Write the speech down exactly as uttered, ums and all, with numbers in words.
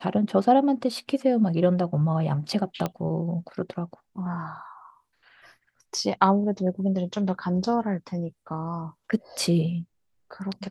다른 저 사람한테 시키세요 막 이런다고 엄마가 얌체 같다고 그러더라고. 아, 그치. 아무래도 외국인들은 좀 더 간절할 테니까. 그치. 그렇게